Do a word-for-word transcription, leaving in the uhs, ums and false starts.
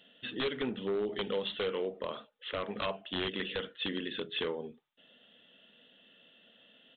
irgendwo in Osteuropa, fernab jeglicher Zivilisation.